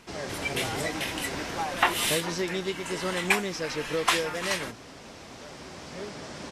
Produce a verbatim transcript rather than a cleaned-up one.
Eso significa que son inmunes a su propio veneno.